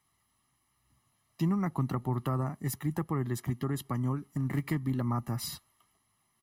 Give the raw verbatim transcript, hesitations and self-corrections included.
Tiene una contraportada escrita por el escritor español Enrique Vila-Matas.